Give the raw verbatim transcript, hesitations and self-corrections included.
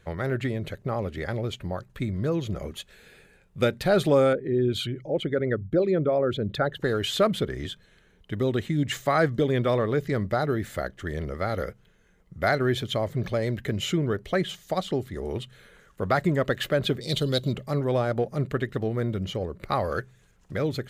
Energy and technology analyst Mark P. Mills notes that Tesla is also getting a billion dollars in taxpayer subsidies to build a huge five billion dollars lithium battery factory in Nevada. Batteries, it's often claimed, can soon replace fossil fuels for backing up expensive, intermittent, unreliable, unpredictable wind and solar power. Mills